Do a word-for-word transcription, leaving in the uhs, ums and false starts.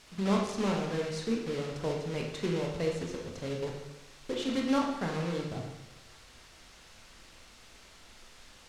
did not smile very sweetly when told to make two more places at the table, but she did not frown either.